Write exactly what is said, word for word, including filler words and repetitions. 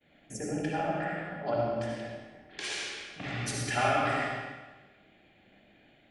Sehr guten Tag und zum Tag